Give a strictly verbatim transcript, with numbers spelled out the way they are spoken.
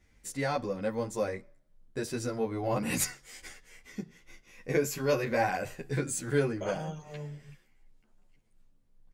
it's Diablo, and everyone's like, this isn't what we wanted. It was really bad. It was really bad. Um,